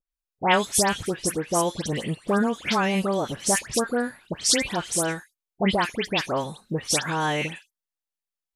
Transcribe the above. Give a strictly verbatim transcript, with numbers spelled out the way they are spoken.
Al's death was the result of an infernal triangle of a sex worker, a street hustler, and Doctor Jekyll, Mister Hyde.